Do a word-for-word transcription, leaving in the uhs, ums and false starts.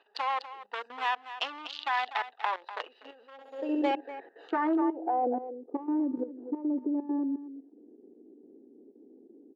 top doesn't have any shine at all. So if you see the shiny um card with hologram,